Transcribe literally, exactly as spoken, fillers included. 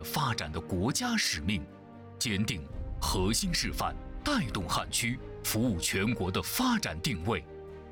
发展的国家使命，坚定核心示范，带动汉区服务全国的发展定位。